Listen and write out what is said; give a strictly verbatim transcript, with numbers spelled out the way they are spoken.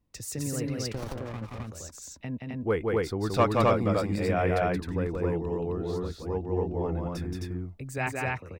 to simulate, to simulate historical conflicts. And, and wait, wait, so we're, so talking, we're talking about using A I to play World War Wars, like World War One and Two? Exactly.